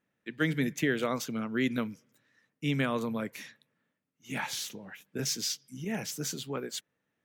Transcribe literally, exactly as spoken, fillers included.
It brings me to tears, honestly, when I'm reading them emails. I'm like, yes, Lord, this is, yes, this is what it's